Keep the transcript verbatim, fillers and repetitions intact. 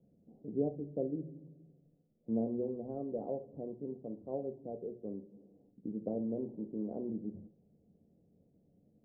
Sie hat sich verliebt in einen jungen Herrn, der auch kein Kind von Traurigkeit ist, und diese beiden Menschen fingen an, dieses